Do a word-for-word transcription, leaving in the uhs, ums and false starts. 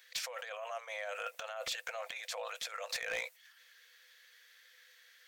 fördelarna med den här typen av digital returhantering.